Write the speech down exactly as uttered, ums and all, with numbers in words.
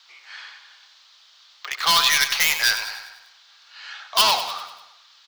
But he calls you to Canaan. Oh,